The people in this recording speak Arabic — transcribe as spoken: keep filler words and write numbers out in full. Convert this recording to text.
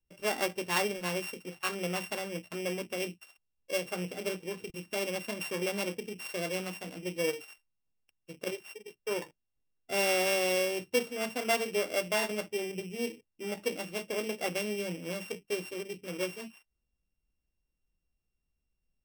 بقى تتعلم معلش تتعاملي مثلا متعامله متعب، آه، فمش قادره تروحي تشتغلي مثلا الشغلانه اللي كنت بتشتغليها مثلا قبل الجواز، بالتالي تسيبي الشغل. آه، الطفل مثلا بعد الج- بعد ما تولديه ممكن اسباب تقول لك أربعين يوم، وانا سبت شغلي في مدرسه